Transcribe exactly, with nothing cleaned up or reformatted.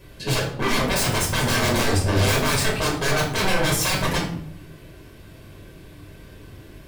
Questo ti spiega questo, nel senso che la mattina iniziata